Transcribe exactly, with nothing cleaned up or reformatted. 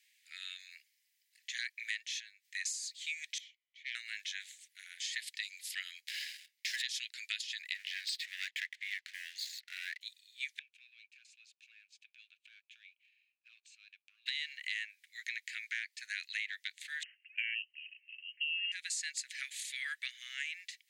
um, Jack mentioned this huge challenge of uh, shifting from traditional combustion engines to electric vehicles. Uh, you've been following Tesla's plans to build a factory outside of Berlin, and we're going to come back to that later. But first, do you have a sense of how far behind